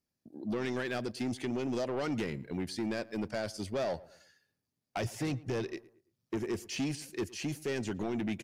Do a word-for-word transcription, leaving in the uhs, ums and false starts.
learning right now that teams can win without a run game, and we've seen that in the past as well. I think that if, if Chiefs if Chief fans are going to be